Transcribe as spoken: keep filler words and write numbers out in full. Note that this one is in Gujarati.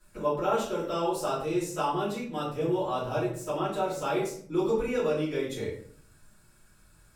વપરાશકર્તાઓ સાથે સામાજિક માધ્યમો આધારિત સમાચાર સાઇટ્સ લોકપ્રિય બની ગઈ છે.